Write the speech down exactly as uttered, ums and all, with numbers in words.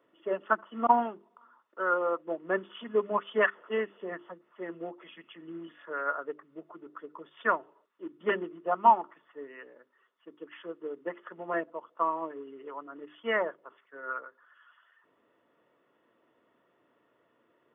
C'est un sentiment, euh, bon, même si le mot fierté, c'est un, c'est un mot que j'utilise euh, avec beaucoup de précaution. Et bien évidemment que c'est, c'est quelque chose d'extrêmement important et, et on en est fiers parce que